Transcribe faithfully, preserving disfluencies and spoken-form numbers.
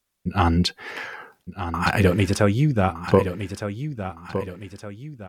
And, and I don't need to tell you that. But, I don't need to tell you that. But, I don't need to tell you that.